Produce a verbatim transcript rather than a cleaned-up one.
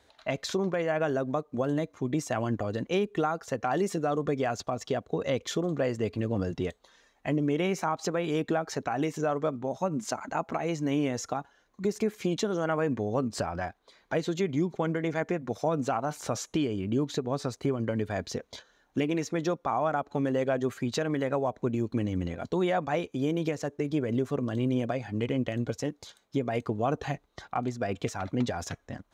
एक्सरूम price आएगा लगभग one lakh forty seven thousand, एक लाख सैंतालीस हज़ार रुपये के आसपास की आपको एक्सरूम प्राइस देखने को मिलती है। एंड मेरे हिसाब से भाई एक लाख सैंतालीस हज़ार रुपये बहुत ज़्यादा प्राइस नहीं है इसका, क्योंकि इसके फीचर्स जो है ना भाई बहुत ज़्यादा है। भाई सोचिए ड्यूक वन ट्वेंटी फाइव पे बहुत ज़्यादा सस्ती है, ये ड्यूक से बहुत सस्ती है वन ट्वेंटी फाइव से, लेकिन इसमें जो पावर आपको मिलेगा, जो फीचर मिलेगा वो आपको ड्यूक में नहीं मिलेगा। तो यार भाई ये नहीं कह सकते कि वैल्यू फॉर मनी नहीं है भाई, हंड्रेड एंड टेन परसेंट ये बाइक वर्थ है, आप इस बाइक के साथ में जा सकते हैं।